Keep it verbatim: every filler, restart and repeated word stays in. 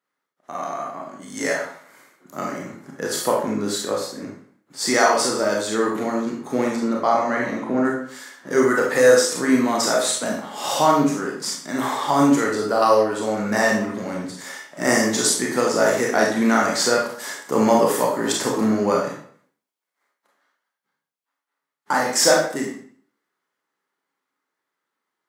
Uh, yeah. I mean, it's fucking disgusting. See how it says I have zero coins, coins in the bottom right-hand corner? Over the past three months, I've spent hundreds and hundreds of dollars on Madden coins. And just because I hit I do not accept, the motherfuckers took them away. I accepted